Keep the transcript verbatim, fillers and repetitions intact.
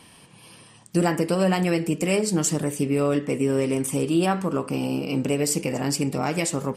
Durante todo el año veintitrés no se recibió el pedido de lencería, por lo que en breve se quedarán sin toallas o ropa